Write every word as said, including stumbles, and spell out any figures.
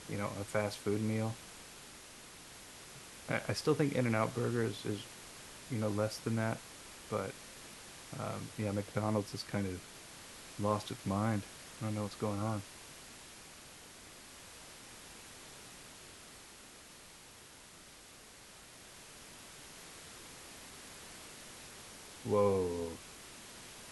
you know, a fast food meal. I, I still think In-N-Out Burger is, is, you know, less than that, but um, yeah, McDonald's has kind of lost its mind. I don't know what's going on. Whoa.